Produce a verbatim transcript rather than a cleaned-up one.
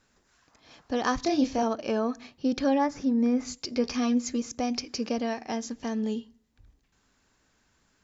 But after he fell ill, he told us he missed the times we spent together as a family.